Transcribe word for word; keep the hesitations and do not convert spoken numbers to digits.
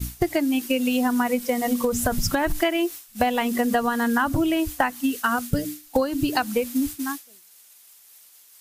करने के लिए हमारे चैनल को सब्सक्राइब करें, बेल आइकन दबाना ना भूलें ताकि आप कोई भी अपडेट मिस ना करें।